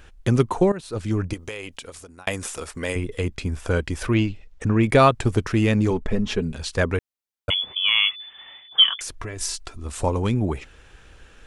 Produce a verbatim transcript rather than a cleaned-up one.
In the course of your debate of the ninth of May eighteen thirty-three, in regard to the triennial pension establishment, expressed the following wish.